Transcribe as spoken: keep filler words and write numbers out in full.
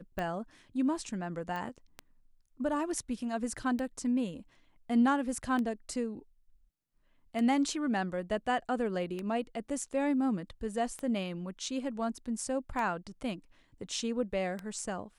Belle. You must remember that. But I was speaking of his conduct to me, and not of his conduct to—" And then she remembered that that other lady might at this very moment possess the name which she had once been so proud to think that she would bear herself.